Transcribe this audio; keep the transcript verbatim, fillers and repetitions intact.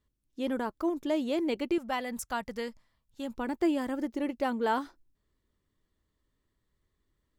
என்னோட அக்கவுண்ட்ல ஏன் நெகட்டிவ் பேலன்ஸ் காட்டுது? என் பணத்தை யாராவது திருடிட்டாங்களா?